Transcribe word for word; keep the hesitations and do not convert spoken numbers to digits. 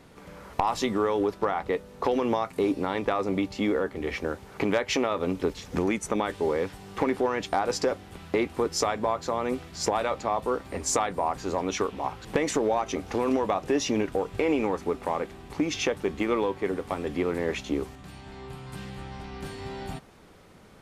Aussie grill with bracket, Coleman Mach eight nine thousand B T U air conditioner, convection oven that deletes the microwave, twenty-four inch add-a-step, eight foot side box awning, slide out topper, and side boxes on the short box. Thanks for watching. To learn more about this unit or any Northwood product, please check the dealer locator to find the dealer nearest you.